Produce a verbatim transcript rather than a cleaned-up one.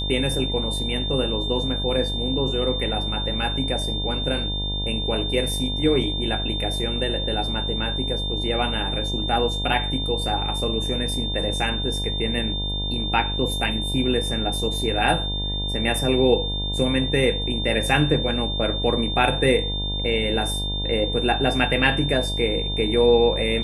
tienes el conocimiento de los dos mejores mundos. Yo creo que las matemáticas se encuentran en cualquier sitio y, y la aplicación de, de las matemáticas pues llevan a resultados prácticos, a, a soluciones interesantes que tienen impactos tangibles en la sociedad. Se me hace algo sumamente interesante. Bueno, por, por mi parte, eh, las, eh, pues la, las matemáticas que, que yo he